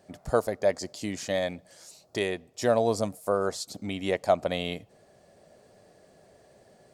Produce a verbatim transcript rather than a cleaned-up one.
perfect execution, did journalism first, media company,